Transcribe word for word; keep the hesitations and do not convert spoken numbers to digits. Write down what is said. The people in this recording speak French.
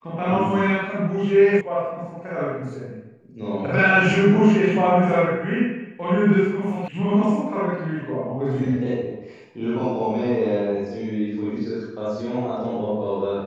Quand un enfant est en train de bouger, il faut être concentré avec mon chéri. Eh Non. ben, je bouge et je m'amuse avec lui, au lieu de se concentrer. Je me concentre avec lui, quoi, en résumé. Je comprends, mais euh, tu- il faut juste être patient, attendre encore. euh,